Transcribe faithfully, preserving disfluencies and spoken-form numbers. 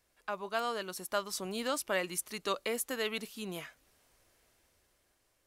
abogado de los Estados Unidos para el Distrito Este de Virginia.